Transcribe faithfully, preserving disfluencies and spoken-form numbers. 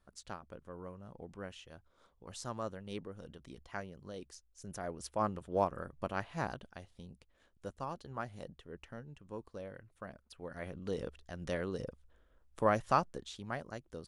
stop at Verona or Brescia or some other neighborhood of the Italian lakes, since I was fond of water, but I had, I think, the thought in my head to return to Vauclaire in France, where I had lived, and there live, for I thought that she might like those